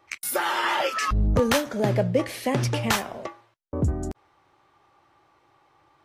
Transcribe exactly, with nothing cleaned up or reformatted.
Psych! You look like a big fat cow.